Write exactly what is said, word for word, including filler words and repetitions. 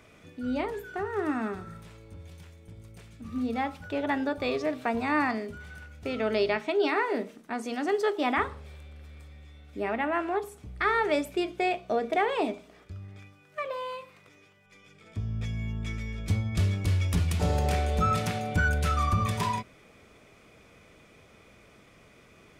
Y ya está. Mirad qué grandote es el pañal. Pero le irá genial. Así no se ensuciará. Y ahora vamos a vestirte otra vez.